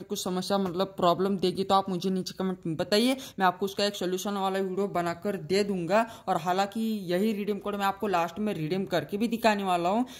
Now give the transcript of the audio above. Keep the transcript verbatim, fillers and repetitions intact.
कुछ समस्या मतलब प्रॉब्लम देगी तो आप मुझे नीचे कमेंट में बताइए, मैं आपको उसका एक सोल्यूशन वाला वीडियो बनाकर दे दूंगा। और हालांकि यही रिडीम कोड मैं आपको लास्ट में रिडीम करके भी दिखाने वाला हूँ,